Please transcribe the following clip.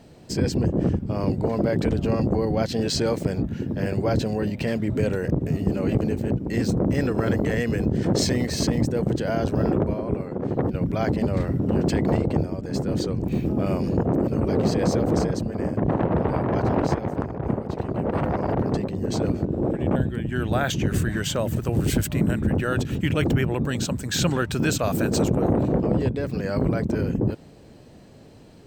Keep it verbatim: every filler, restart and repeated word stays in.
assessment, um, going back to the drawing board, watching yourself and, and watching where you can be better, and, you know, even if it is in the running game, and seeing seeing stuff with your eyes running the ball, or, you know, blocking, or your technique and all that stuff. So, um, you know, like you said, self-assessment and, and watching yourself and, and what you can get better on, and critiquing yourself. Pretty darn good year last year for yourself with over fifteen hundred yards. You'd like to be able to bring something similar to this offense as well. Oh, yeah, definitely. I would like to